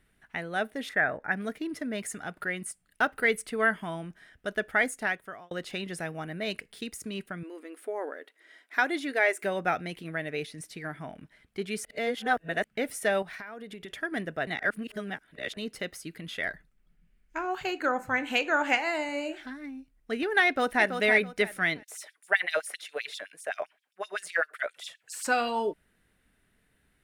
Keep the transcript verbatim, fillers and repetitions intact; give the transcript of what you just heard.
I love the show. I'm looking to make some upgrades upgrades to our home, but the price tag for all the changes I want to make keeps me from moving forward. How did you guys go about making renovations to your home? Did you if so, how did you determine the budget? Any tips you can share? Oh, hey girlfriend. Hey girl, hey. Hi. Well, you and I both had both very both different had reno situations. So what was your approach? So